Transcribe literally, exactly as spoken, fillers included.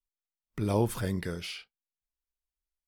Blaufränkisch.